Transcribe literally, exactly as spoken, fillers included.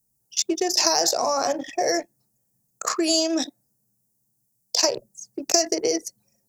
She just has on her cream tights because it is